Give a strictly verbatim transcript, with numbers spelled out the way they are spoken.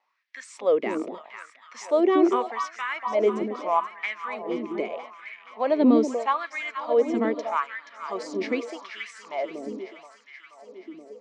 The Slowdown. The Slowdown offers five minutes of calm every weekday. One of the most celebrated poets of our time, host Tracy K. Smith.